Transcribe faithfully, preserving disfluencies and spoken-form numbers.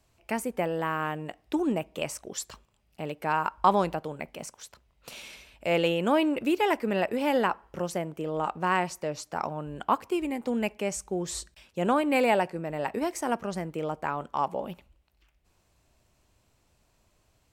käsitellään tunnekeskusta, eli avointa tunnekeskusta. Eli noin viidelläkymmenelläyhdellä prosentilla väestöstä on aktiivinen tunnekeskus ja noin neljälläkymmenelläyhdeksällä prosentilla tämä on avoin.